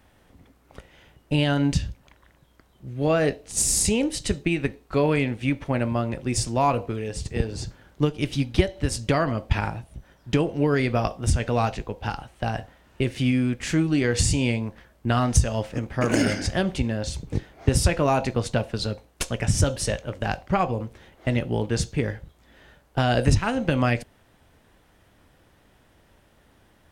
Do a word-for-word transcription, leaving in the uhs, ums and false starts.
And what seems to be the going viewpoint among at least a lot of Buddhists is, look, if you get this Dharma path, don't worry about the psychological path. That if you truly are seeing non-self, impermanence, emptiness, this psychological stuff is a like a subset of that problem, and it will disappear. Uh, this hasn't been my experience.